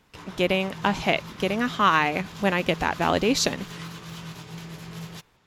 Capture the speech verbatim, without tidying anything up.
getting a hit, getting a high when I get that validation.